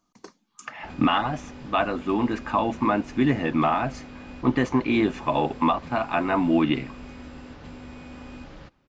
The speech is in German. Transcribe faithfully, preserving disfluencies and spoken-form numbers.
Maaß war der Sohn des Kaufmanns Wilhelm Maaß und dessen Ehefrau Martha Anna Moje.